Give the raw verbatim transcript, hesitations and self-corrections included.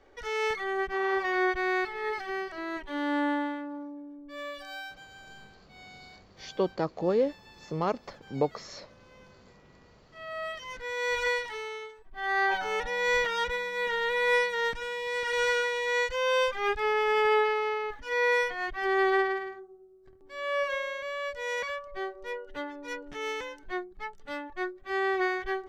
Что такое смарт-бокс?